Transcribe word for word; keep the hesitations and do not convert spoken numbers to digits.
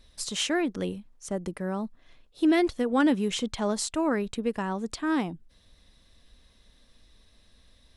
"Most assuredly," said the girl. "He meant that one of you should tell a story to beguile the time."